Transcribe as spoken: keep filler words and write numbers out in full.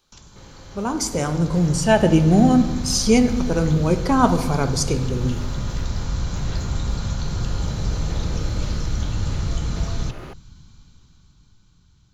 Belangstellenden koene saterdeitemoarn sjen oft der in moaie kavel foar har beskikber wie.